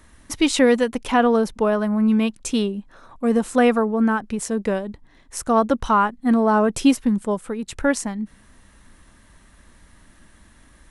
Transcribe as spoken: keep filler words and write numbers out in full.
Just be sure that the kettle is boiling when you make tea, or the flavor will not be so good. Scald the pot and allow a teaspoonful for each person.